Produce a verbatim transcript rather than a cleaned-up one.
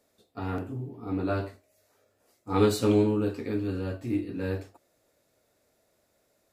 أهدو أملاك عمل سمونو لتكن في ذاتي لا